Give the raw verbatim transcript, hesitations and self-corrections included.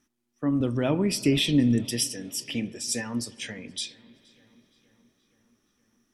From the railway station in the distance came the sounds of trains.